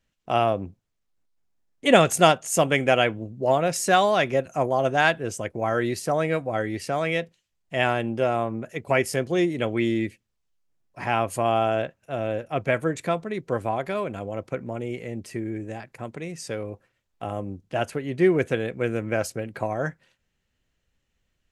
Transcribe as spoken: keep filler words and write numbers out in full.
Um, you know, it's not something that I want to sell. I get a lot of that is like, why are you selling it? Why are you selling it? And um, it, quite simply, you know, we have uh, a, a beverage company, Bravago, and I want to put money into that company. So um, that's what you do with it with an investment car.